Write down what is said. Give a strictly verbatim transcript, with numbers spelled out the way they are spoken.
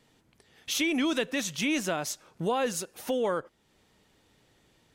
She knew that this Jesus was for